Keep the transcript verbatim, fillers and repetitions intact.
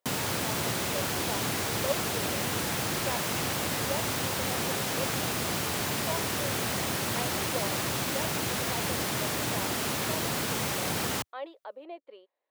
आणि अभिनेत्री